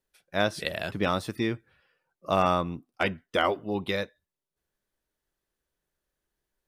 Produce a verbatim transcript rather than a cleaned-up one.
esque. Yeah. To be honest with you, um, I doubt we'll get